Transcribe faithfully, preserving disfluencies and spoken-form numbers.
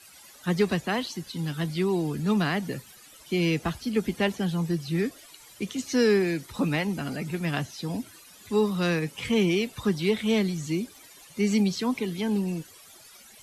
Radio Passage, c'est une radio nomade qui est partie de l'hôpital Saint-Jean-de-Dieu et qui se promène dans l'agglomération pour créer, produire, réaliser des émissions qu'elle vient nous